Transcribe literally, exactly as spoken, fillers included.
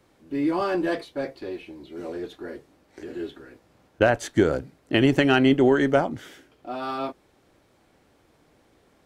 Beyond expectations, really. It's great. It is great. That's good. Anything I need to worry about? Uh,